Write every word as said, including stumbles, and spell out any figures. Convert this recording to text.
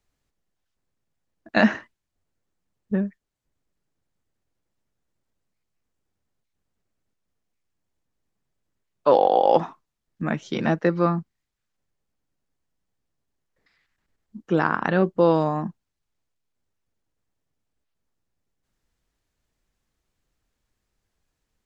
Oh, imagínate, po. Claro, po.